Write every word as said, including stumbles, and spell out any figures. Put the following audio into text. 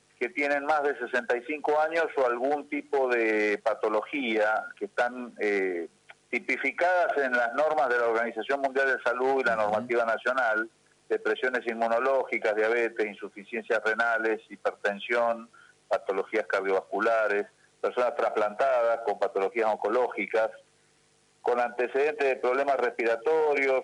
que tienen más de sesenta y cinco años o algún tipo de patología que están eh, tipificadas en las normas de la Organización Mundial de Salud y la normativa nacional, depresiones inmunológicas, diabetes, insuficiencias renales, hipertensión, patologías cardiovasculares, personas trasplantadas con patologías oncológicas, con antecedentes de problemas respiratorios,